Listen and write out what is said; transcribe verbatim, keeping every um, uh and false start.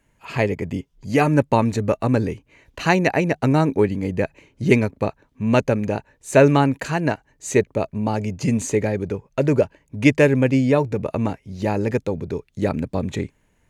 ꯍꯥꯏꯔꯒꯗꯤ ꯌꯥꯝꯅ ꯄꯥꯝꯖꯕ ꯑꯃ ꯂꯩ꯫ ꯊꯥꯏꯅ ꯑꯩꯅ ꯑꯉꯥꯡ ꯑꯣꯏꯔꯤꯉꯩꯗ ꯌꯦꯡꯉꯛꯄ ꯃꯇꯝꯗ ꯁꯜꯃꯥꯟ ꯈꯥꯟꯅ ꯁꯦꯠꯄ ꯃꯥꯒꯤ ꯖꯤꯟꯁ ꯁꯦꯒꯥꯏꯕꯗꯣ ꯑꯗꯨꯒ ꯒꯤꯇꯔ ꯃꯔꯤ ꯌꯥꯎꯗꯕ ꯑꯃ ꯌꯥꯜꯂꯒ ꯇꯧꯕꯗꯣ ꯌꯥꯝꯅ ꯄꯥꯝꯖꯩ꯫